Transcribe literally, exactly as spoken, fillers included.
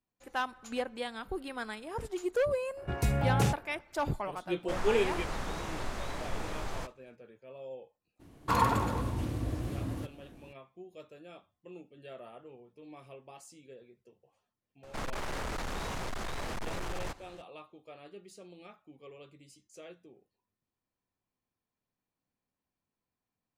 kita biar dia ngaku gimana ya harus digituin, jangan terkecoh kalau kata dipukulin ya. Gitu. Nah, katanya tadi kalau yang banyak mengaku katanya penuh penjara, aduh itu mahal basi kayak gitu. Mau yang mereka nggak lakukan aja bisa mengaku kalau lagi disiksa itu.